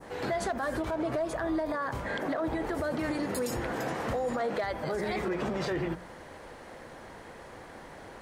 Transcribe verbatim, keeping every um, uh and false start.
Nasa Baguio kami guys, ang lala. La on to Baguio real quick. Oh my God. Oh, really quick, hindi siya